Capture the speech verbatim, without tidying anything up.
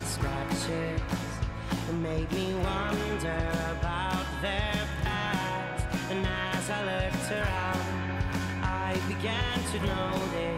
scratches that made me wonder about their past. And as I looked around, I began to notice